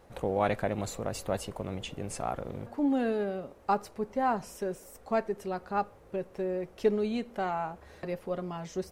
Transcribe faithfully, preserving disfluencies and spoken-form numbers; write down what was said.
într-o oarecare măsură a situației economice din țară. Cum ați putea să scoateți la capăt chinuita reforma justiției?